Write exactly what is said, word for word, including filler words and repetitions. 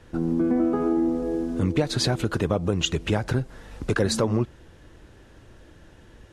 În piață se află câteva bănci de piatră pe care stau mult